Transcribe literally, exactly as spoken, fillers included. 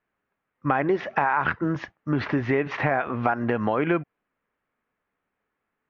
Meines Erachtens müsste selbst Herr Vandemeule